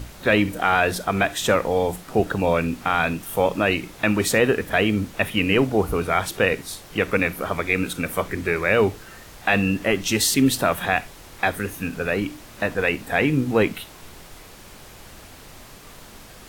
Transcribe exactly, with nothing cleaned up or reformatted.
described as a mixture of Pokemon and Fortnite, and we said at the time, if you nail both those aspects, you're going to have a game that's going to fucking do well. And it just seems to have hit everything at the right at the right time. Like,